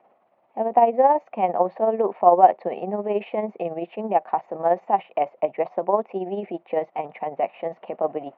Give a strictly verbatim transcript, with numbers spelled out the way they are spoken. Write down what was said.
Advertisers can also look forward to innovations in reaching their customers such as addressable T V features and transactions capability.